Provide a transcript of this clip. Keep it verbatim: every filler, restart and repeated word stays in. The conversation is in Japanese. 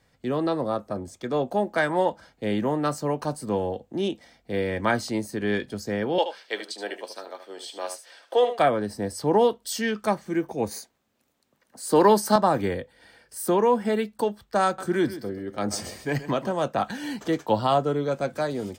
いろんなのがあったんですけど、今回も、えー、いろんなソロ活動に、えー、邁進する女性を江口のりこさんが扮します。今回はですね、ソロ中華フルコース、ソロサバゲー、ソロヘリコプタークルーズという感じでね、またまた結構ハードルが高いような